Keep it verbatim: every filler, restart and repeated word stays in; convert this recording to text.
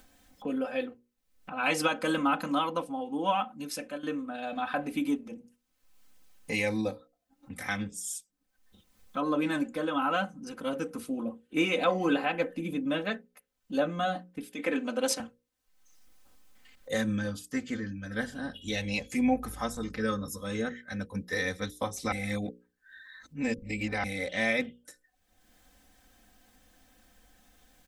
كله حلو. انا عايز بقى اتكلم معاك النهارده في موضوع نفسي اتكلم آه، مع حد فيه جدا. يلا، متحمس. يلا بينا نتكلم على ذكريات الطفولة. ايه اول حاجة بتيجي في دماغك لما تفتكر المدرسة؟ اما افتكر المدرسة، يعني في موقف حصل كده وانا صغير. انا كنت في الفصل آه، اللي جدع آه، قاعد